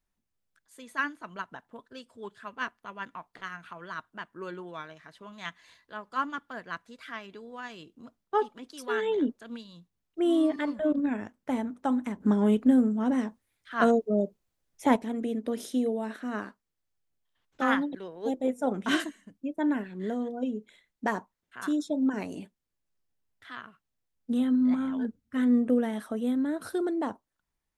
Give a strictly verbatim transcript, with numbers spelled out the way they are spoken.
ซีซั่นสำหรับแบบพวกรีครูดเขาแบบตะวันออกกลางเขารับแบบรัวๆเลยค่ะช่วงเนี้ยแล้วก็มาเปิดรับที่ไทยด้วยเมื่อก็อีกไม่กี่ใช่วันเนี่ยจะมีมีอือัมนนึงอ่ะแต่ต้องแอบเมานิดนึงว่าแบบเอค่ะอสายการบินตัวคิวอะค่ะต้อค่ะงรู้เคยไปส่งพี่สาวที่สนามเลยแบบค่ะที่เชียงใหม่ค่ะเยี่ยมมาแล้วกการดูแลเขาแย่มากคือมันแบบ